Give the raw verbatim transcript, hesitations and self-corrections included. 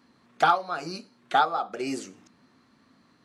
Calma aí, calabreso.